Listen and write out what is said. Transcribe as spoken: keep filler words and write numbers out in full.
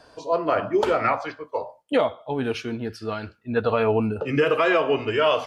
Online. Julian, herzlich willkommen. Ja, auch wieder schön hier zu sein in der Dreierrunde. In der Dreierrunde, ja.